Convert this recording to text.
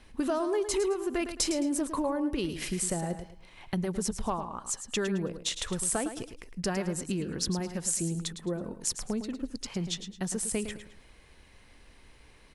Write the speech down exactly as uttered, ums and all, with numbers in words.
"We've only two of the big tins of corned beef," he said, and there was a pause, during which, to a psychic, Diva's ears might have seemed to grow as pointed with attention as a satyr.